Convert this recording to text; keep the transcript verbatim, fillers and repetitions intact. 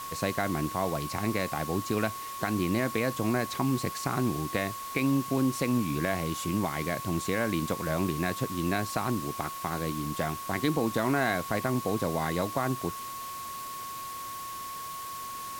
世界文化遺產嘅大堡礁咧，近年咧被一種咧侵蝕珊瑚嘅荊冠星魚咧係損壞嘅，同時咧連續兩年咧出現咧珊瑚白化嘅現象。環境部長咧費登堡就話有關撥